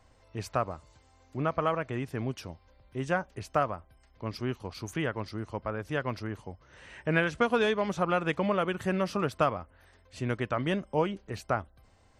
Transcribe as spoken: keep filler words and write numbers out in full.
Estaba. Una palabra que dice mucho. Ella estaba con su hijo, sufría con su hijo, padecía con su hijo. En el espejo de hoy vamos a hablar de cómo la Virgen no solo estaba, sino que también hoy está.